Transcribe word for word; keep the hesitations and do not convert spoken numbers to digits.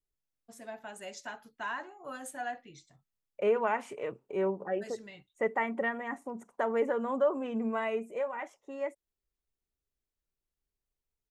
Você vai fazer é estatutário ou é seletista? Eu acho, eu, eu aí Investimento. você está entrando em assuntos que talvez eu não domine, mas eu acho que